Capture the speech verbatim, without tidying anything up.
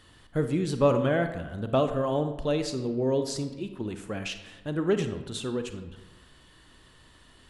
Her views about America and about her own place in the world seemed equally fresh and original to Sir Richmond.